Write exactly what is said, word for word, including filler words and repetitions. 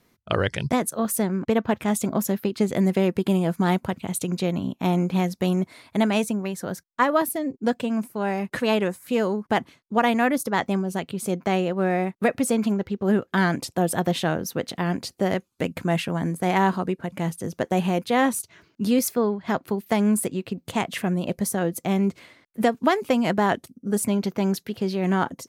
I reckon. That's awesome. Better Podcasting also features in the very beginning of my podcasting journey and has been an amazing resource. I wasn't looking for creative fuel, but what I noticed about them was, like you said, they were representing the people who aren't those other shows, which aren't the big commercial ones. They are hobby podcasters, but they had just useful, helpful things that you could catch from the episodes. And the one thing about listening to things because you're not